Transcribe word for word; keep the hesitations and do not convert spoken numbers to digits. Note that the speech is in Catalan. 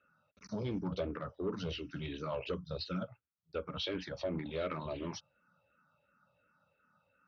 Un important recurs és utilitzar els jocs d'atzar de presència familiar en la nostra vida.